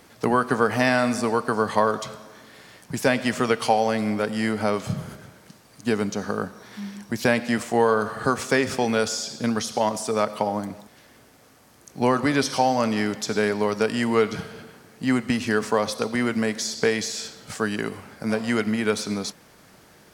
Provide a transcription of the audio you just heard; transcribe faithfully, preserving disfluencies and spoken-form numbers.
the work of her hands, the work of her heart. We thank you for the calling that you have given to her. We thank you for her faithfulness in response to that calling. Lord, we just call on you today, Lord, that you would you would be here for us, that we would make space for you, and that you would meet us in this